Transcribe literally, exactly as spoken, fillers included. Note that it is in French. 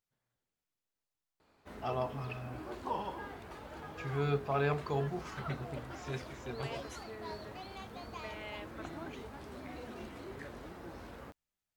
Alors, euh, tu veux parler encore bouffe? C'est c'est bon. Ouais, parce que ben, franchement, j'ai